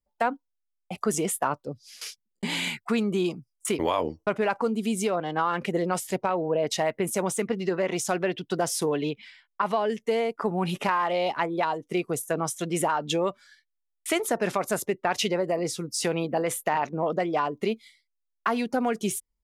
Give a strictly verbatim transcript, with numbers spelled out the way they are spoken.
E così è stato. Quindi sì, wow. Proprio la condivisione, no? Anche delle nostre paure, cioè pensiamo sempre di dover risolvere tutto da soli. A volte comunicare agli altri questo nostro disagio, senza per forza aspettarci di avere delle soluzioni dall'esterno o dagli altri, aiuta moltissimo.